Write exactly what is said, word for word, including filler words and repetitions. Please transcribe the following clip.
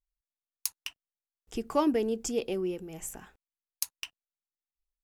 Kikombe nitie e wiye mesa.